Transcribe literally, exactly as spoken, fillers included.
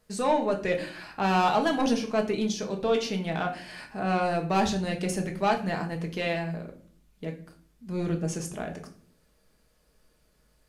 Але можна шукати інше оточення, бажано якесь адекватне, а не таке, як двоюрідна сестра.